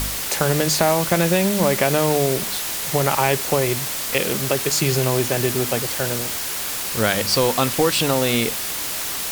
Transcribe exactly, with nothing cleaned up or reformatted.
tournament style kind of thing. Like I know when I played, it, like the season always ended with like a tournament. Right. So unfortunately,